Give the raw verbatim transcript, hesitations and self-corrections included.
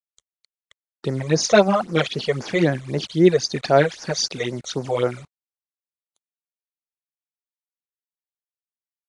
Dem Ministerrat möchte ich empfehlen, nicht jedes Detail festlegen zu wollen.